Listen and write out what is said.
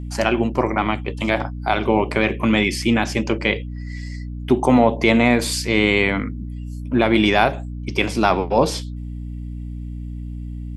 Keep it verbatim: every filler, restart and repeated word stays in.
hacer algún programa que tenga algo que ver con medicina. Siento que tú como tienes eh, la habilidad y tienes la voz,